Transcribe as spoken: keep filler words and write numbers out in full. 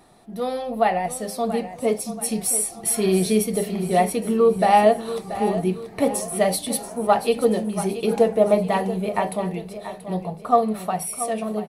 Donc voilà, ce sont des petits tips. J'ai essayé de faire une vidéo assez globale pour des petites astuces pour pouvoir économiser et te permettre d'arriver à ton but. Donc encore une fois, si ce genre de